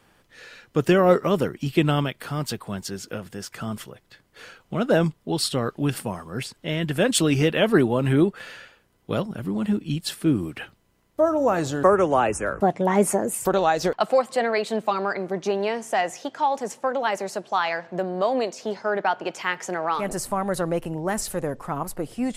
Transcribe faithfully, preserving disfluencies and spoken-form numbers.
But there are other economic consequences of this conflict. One of them will start with farmers and eventually hit everyone who, well, everyone who eats food. Fertilizer. Fertilizer. Fertilizers. Fertilizer. A fourth-generation farmer in Virginia says he called his fertilizer supplier the moment he heard about the attacks in Iran. Kansas farmers are making less for their crops, but huge